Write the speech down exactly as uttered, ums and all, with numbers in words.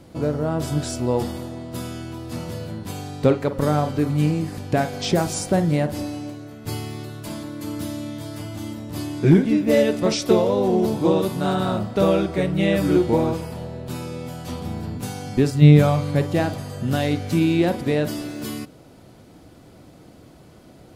много разных слов, только правды в них так часто нет. Люди верят во что угодно, только не в любовь. Без нее хотят найти ответ.